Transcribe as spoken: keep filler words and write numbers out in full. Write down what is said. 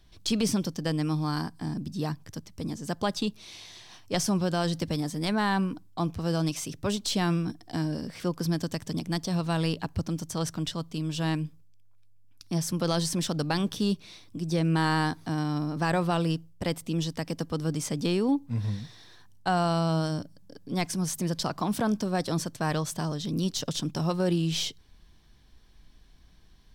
Či by som to teda nemohla byť ja, kto tie peniaze zaplatí. Ja som povedala, že tie peniaze nemám, on povedal, nech si ich požičiam, chvíľku sme to takto nejak naťahovali a potom to celé skončilo tým, že ja som povedala, že som išla do banky, kde ma uh, varovali pred tým, že takéto podvody sa dejú. Mm-hmm. Uh, nejak som sa s tým začala konfrontovať, on sa tváril stále, že nič, o čom to hovoríš.